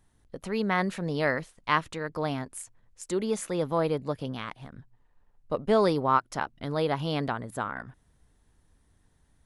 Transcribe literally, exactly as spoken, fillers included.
The three men from the earth, after a glance, studiously avoided looking at him. But Billy walked up and laid a hand on his arm.